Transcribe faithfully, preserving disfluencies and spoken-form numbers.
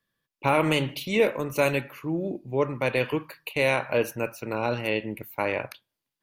Parmentier und seine Crew wurden bei der Rückkehr als Nationalhelden gefeiert.